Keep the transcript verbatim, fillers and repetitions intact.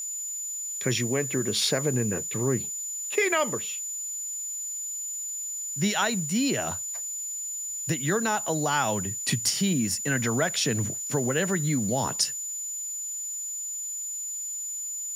because you went through the seven and the three. Key numbers. The idea that you're not allowed to tease in a direction for whatever you want